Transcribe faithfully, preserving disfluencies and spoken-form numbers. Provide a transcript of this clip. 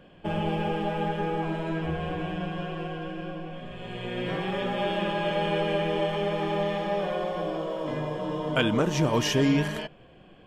المرجع الشيخ